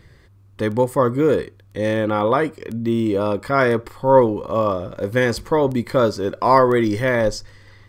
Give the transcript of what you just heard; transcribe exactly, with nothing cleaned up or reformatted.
They both are good. And I like the uh, Kayak Pro uh, Advanced Pro because it already has